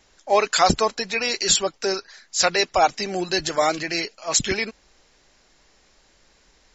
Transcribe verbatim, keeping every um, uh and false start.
ਔਰ ਖਾਸ ਤੌਰ ਤੇ ਜਿਹੜੇ ਇਸ ਵਕਤ ਸਾਡੇ ਭਾਰਤੀ ਮੂਲ ਦੇ ਜਵਾਨ ਜਿਹੜੇ ਆਸਟ੍ਰੇਲੀਅਨ